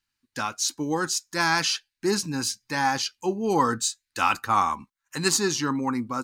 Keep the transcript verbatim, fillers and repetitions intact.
dot sports dash business dash awards dot com. And this is your Morning Buzz.